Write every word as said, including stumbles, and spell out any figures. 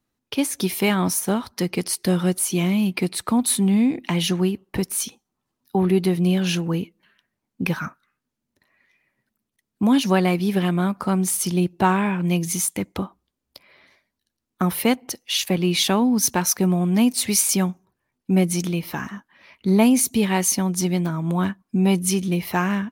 Qu'est-ce qui fait en sorte que tu te retiens et que tu continues à jouer petit au lieu de venir jouer grand? Moi, je vois la vie vraiment comme si les peurs n'existaient pas. En fait, je fais les choses parce que mon intuition me dit de les faire. L'inspiration divine en moi me dit de les faire